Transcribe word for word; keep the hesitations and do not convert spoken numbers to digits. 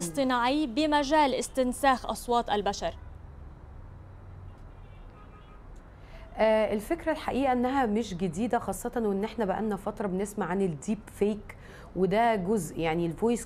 اصطناعي بمجال استنساخ أصوات البشر؟ الفكرة الحقيقة أنها مش جديدة، خاصة وأن احنا بقالنا فترة بنسمع عن الديب فيك، وده جزء يعني الفويس